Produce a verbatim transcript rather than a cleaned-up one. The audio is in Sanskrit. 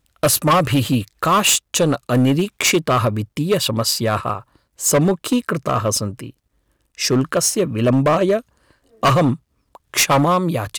अस्माभिः काश्चन अनिरीक्षिताः वित्तीयसमस्याः सम्मुखीकृताः सन्ति। शुल्कस्य विलम्बाय अहं क्षमां याचे।